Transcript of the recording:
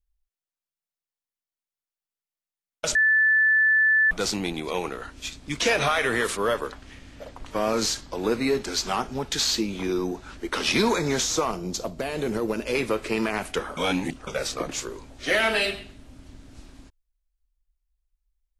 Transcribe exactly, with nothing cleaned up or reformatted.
Doesn't mean you own her. You can't hide her here forever. Buzz, Olivia does not want to see you because you and your sons abandoned her when Ava came after her. Well, that's not true. Jeremy!